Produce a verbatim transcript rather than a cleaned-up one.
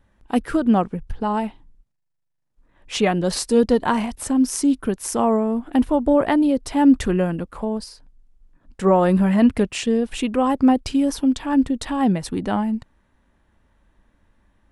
I could not reply. She understood that I had some secret sorrow, and forbore any attempt to learn the cause. Drawing her handkerchief, she dried my tears from time to time as we dined.